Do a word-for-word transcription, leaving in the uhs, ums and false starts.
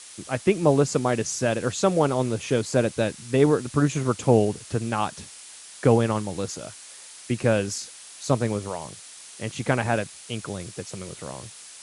I think Melissa might have said it, or someone on the show said it, that they were the producers were told to not go in on Melissa because something was wrong, and she kind of had an inkling that something was wrong.